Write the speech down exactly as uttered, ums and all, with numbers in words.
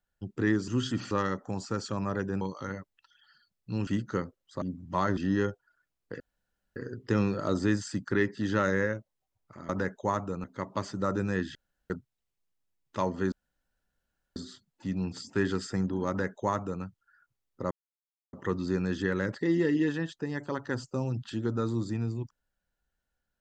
empresa justificar a concessionária dentro, é, não fica, sabe, baixo. Tem, às vezes se crê que já é adequada na capacidade energética, talvez que não esteja sendo adequada, né, para produzir energia elétrica. E aí a gente tem aquela questão antiga das usinas